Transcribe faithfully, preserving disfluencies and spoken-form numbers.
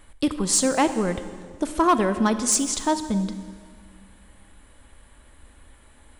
It was Sir Edward, the father of my deceased husband.